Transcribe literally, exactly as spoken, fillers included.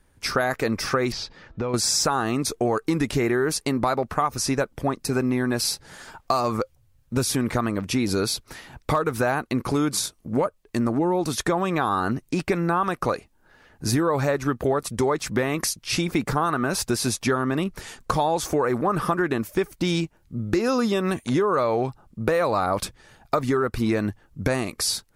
track and trace those signs or indicators in Bible prophecy that point to the nearness of the soon coming of Jesus. Part of that includes what in the world is going on economically. Zero Hedge reports Deutsche Bank's chief economist, this is Germany, calls for a one hundred fifty billion euro bailout of European banks.